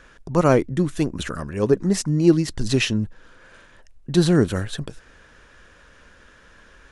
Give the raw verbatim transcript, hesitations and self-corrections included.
But I do think, Mister Armadale, that Miss Neely's position deserves our sympathy.